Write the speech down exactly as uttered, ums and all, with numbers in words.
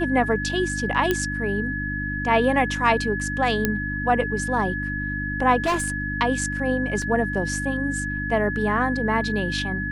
I've never tasted ice cream. Diana tried to explain what it was like, but I guess ice cream is one of those things that are beyond imagination.